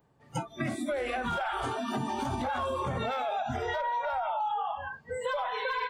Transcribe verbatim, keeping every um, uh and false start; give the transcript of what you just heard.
This way and down. Cast her.